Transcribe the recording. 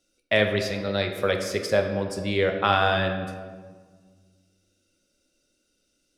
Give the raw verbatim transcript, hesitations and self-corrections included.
every single night for like six, seven months of the year. And